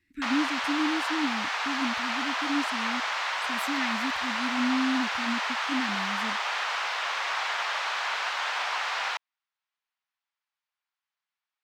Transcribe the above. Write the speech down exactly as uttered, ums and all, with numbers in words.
भारतनि जथुम्मानि समाव गुबुन थागिरिफोरनि सायाव सासे आइजो थागिरिनि होख्रावनायखौ खोनानाया जोबोद